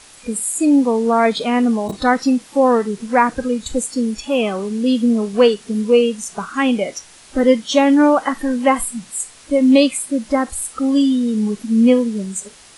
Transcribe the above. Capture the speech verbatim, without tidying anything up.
The single large animal darting forward with rapidly twisting tail and leaving a wake and waves behind it, but a general effervescence that makes the depths gleam with millions of